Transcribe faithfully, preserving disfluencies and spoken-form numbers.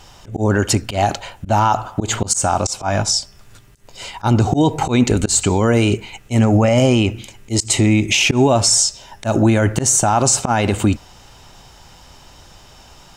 in order to get that which will satisfy us. And the whole point of the story, in a way, is to show us that we are dissatisfied if we